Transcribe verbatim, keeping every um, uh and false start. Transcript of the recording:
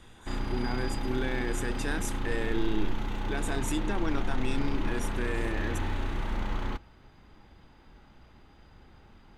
Una vez tú les echas el, la salsita, bueno, también este